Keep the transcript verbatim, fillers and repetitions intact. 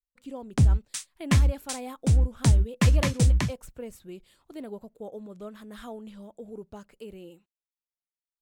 kilomita na haria bara ya Uhuru Highway egerairwo ni expressway uthina gwako kwa Omothon hana hau niho Uhuru Park iri.